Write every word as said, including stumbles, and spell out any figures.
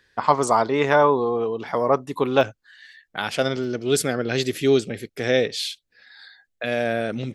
يحافظ عليها و- والحوارات دي كلها عشان البوليس ما يعملهاش ديفيوز، ما يفكهاش. آه